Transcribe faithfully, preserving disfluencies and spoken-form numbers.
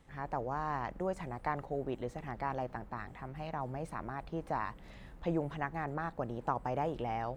นะคะแต่ว่าด้วยสถานการณ์โควิดหรือสถานการณ์อะไรต่างๆทำให้เราไม่สามารถที่จะพยุงพนักงานมากกว่านี้ต่อไปได้อีกแล้ว